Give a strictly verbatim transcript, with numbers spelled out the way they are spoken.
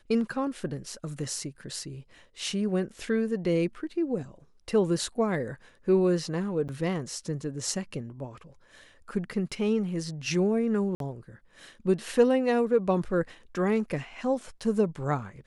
In confidence of this secrecy, she went through the day pretty well, till the squire, who was now advanced into the second bottle, could contain his joy no longer, but filling out a bumper, drank a health to the bride,